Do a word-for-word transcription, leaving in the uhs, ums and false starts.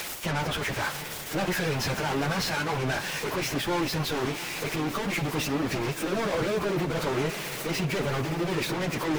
chiamato società. La differenza tra la massa anonima e questi suoi sensori è che i codici di questi ultimi, le loro regole vibratorie, esigevano di vedere strumenti collettivi